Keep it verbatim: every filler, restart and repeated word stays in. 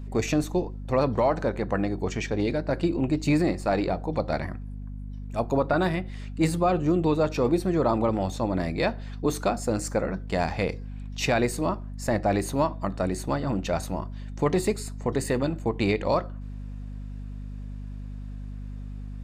Questions को थोड़ा broad करके पढ़ने की कोशिश करिएगा ताकि उनकी चीज़ें सारी आपको पता रहें। आपको बताना है कि इस बार जून दो हज़ार चौबीस में जो रामगढ़ महोत्सव मनाया गया उसका संस्करण क्या है, छियालीसवां, सैंतालीसवां, अड़तालीसवां या उनचासवां, छियालीस, सैंतालीस, सैंतालीस और